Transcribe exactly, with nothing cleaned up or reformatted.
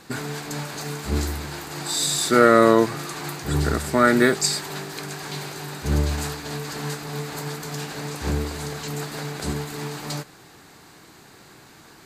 So just gotta find it.